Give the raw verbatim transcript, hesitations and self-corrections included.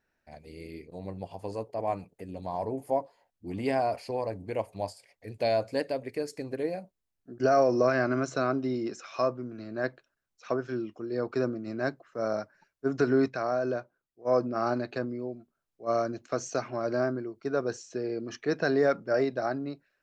يعني ومن المحافظات طبعا اللي معروفة وليها شهرة كبيرة في مصر. انت طلعت قبل كده اسكندرية؟ لا والله، يعني مثلا عندي صحابي من هناك، صحابي في الكلية وكده من هناك، فبيفضلوا يقولوا لي تعالى واقعد معانا كام يوم ونتفسح ونعمل وكده. بس مشكلتها اللي هي بعيدة عني،